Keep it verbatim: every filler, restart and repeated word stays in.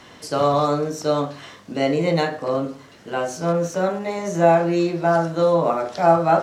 Son, son, veniden a con, la son, son es arribado, acabado.